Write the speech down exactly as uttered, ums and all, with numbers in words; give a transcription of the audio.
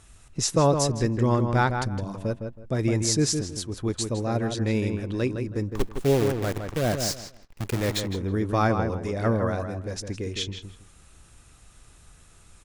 His thoughts had been drawn back to Moffat by the insistence with which the latter's name had lately been put forward by the press in connection with the revival of the Ararat investigation.